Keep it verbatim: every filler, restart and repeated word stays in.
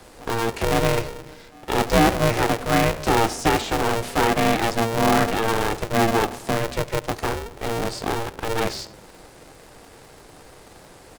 uh, committee. Uh, Dad and I had a great uh, session on Friday as a board. Uh, I think we had about thirty-two people come. It was uh, a nice